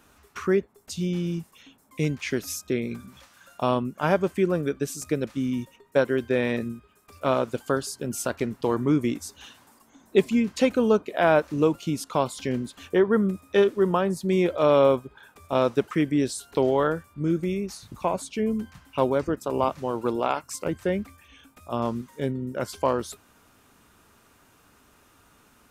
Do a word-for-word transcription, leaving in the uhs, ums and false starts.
pretty interesting. Um, I have a feeling that this is going to be better than uh, the first and second Thor movies. If you take a look at Loki's costumes, it rem it reminds me of uh, the previous Thor movies costume. However, it's a lot more relaxed, I think. Um, and as far as